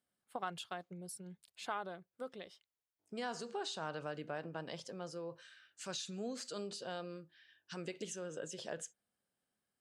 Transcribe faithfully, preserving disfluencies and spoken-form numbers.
voranschreiten müssen. Schade, wirklich. Ja, super schade, weil die beiden waren echt immer so verschmust und ähm, haben wirklich so sich als